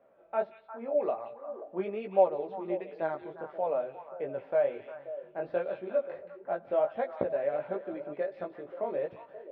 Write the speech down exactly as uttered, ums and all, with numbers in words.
as we all are, we need models, we need examples to follow in the faith. And so as we look at our text today, I hope that we can get something from it